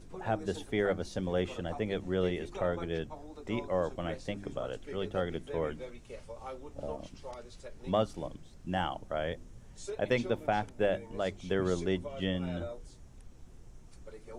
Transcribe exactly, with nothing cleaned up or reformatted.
have this fear of assimilation. I think it really is targeted, the, or when I think about it, it's really targeted toward um, Muslims now, right? I think the fact that like their religion